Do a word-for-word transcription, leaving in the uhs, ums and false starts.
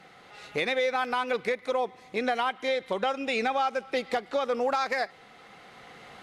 எனவேதான் நாங்கள் கேட்கிறோம், இந்த நாட்டிலே தொடர்ந்து இனவாதத்தை கக்குவதனூடாக